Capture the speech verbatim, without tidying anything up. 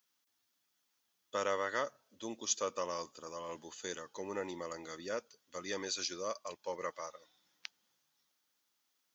Per a vagar d'un costat a l'altre de l'Albufera com un animal engabiat, valia més ajudar el pobre pare.